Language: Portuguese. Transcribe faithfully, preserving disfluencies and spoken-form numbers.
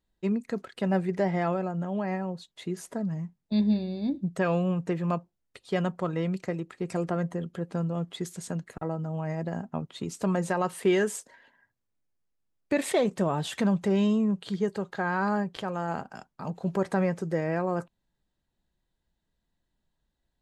polêmica, porque na vida real ela não é autista, né? Uhum. Então teve uma pequena polêmica ali, porque que ela estava interpretando um autista, sendo que ela não era autista, mas ela fez perfeito, eu acho que não tem o que retocar, que ela, o comportamento dela, ela